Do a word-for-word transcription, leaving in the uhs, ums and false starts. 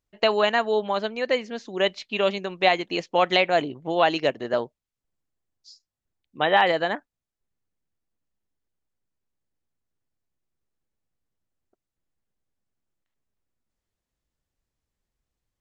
है वो है ना, वो मौसम नहीं होता जिसमें सूरज की रोशनी तुम पे आ जाती है, स्पॉटलाइट वाली, वो वाली कर देता वो। मजा आ जाता ना।